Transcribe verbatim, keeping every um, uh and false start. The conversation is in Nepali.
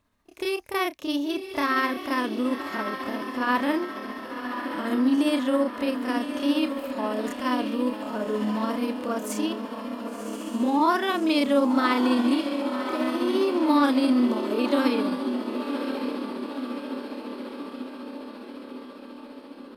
बितेका केही तारका रुखहरूका कारण हामीले रोपेका केही फलका रुखहरू मरेपछि म र मेरो माली निकै मलिन भइरह्यौँ।